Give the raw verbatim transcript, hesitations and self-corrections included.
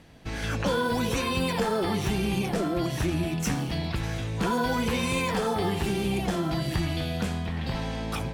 五一五一五一。